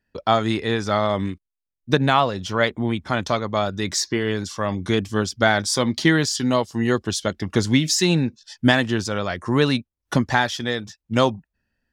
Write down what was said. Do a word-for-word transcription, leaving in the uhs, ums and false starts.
Avi, is um the knowledge, right? When we kind of talk about the experience from good versus bad. So I'm curious to know from your perspective, because we've seen managers that are like really compassionate, no